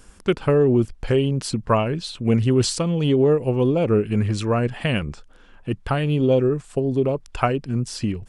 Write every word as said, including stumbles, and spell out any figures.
at her with pained surprise when he was suddenly aware of a letter in his right hand, a tiny letter folded up tight and sealed.